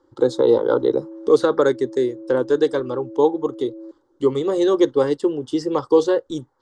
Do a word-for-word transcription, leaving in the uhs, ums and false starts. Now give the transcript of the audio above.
Empresa ya, Gabriela. O sea, para que te trates de calmar un poco, porque yo me imagino que tú has hecho muchísimas cosas y